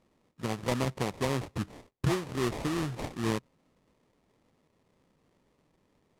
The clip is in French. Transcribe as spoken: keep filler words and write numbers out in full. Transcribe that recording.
ils ont vraiment confiance. Puis, progresser, là,